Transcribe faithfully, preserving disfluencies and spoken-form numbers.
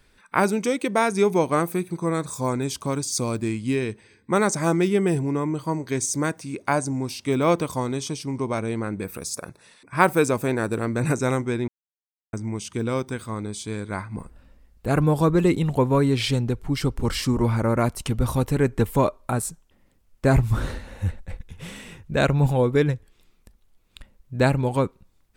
از اونجایی که بعضیا واقعا فکر میکنن خانش کار ساده‌ایه، من از همه مهمونان میخوام قسمتی از مشکلات خانششون رو برای من بفرستن. حرف اضافه ندارم، به نظرم بریم از مشکلات خانش رحمان. در مقابل این قوای ژنده پوش و پرشور و حرارت که به خاطر دفاع از در م... در مقابل در مقابل